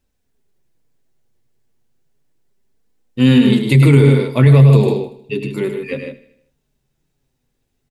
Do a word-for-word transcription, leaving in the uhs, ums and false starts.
うん、行ってくる。ありがとう。入れてくれて。